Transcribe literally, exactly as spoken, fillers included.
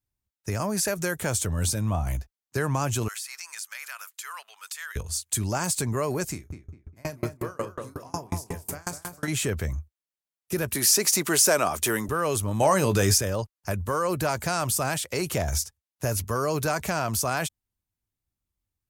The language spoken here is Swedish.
They always have their customers in mind. Their modular seating is made out of durable materials to last and grow with you. And with Burrow, you always get fast, free shipping. Get up to sixty percent off during Burrow's Memorial Day sale at burrow dot com slash A C A S T. That's burrow dot com slash